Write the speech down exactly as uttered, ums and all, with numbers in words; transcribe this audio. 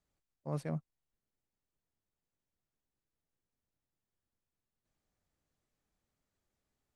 ¿Cómo se llama?